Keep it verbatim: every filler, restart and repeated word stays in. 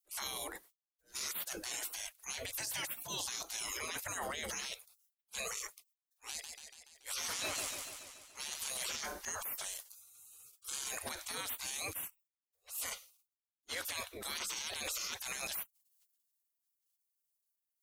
food. That's the benefit, right? Because there's fools out there. I'm not going to rewrite the map, right? You have anything, right? And you have birthday. And with those things, you can go ahead and hack and understand